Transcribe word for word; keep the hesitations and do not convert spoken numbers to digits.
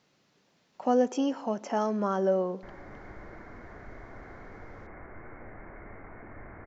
Quality Hotel Marlow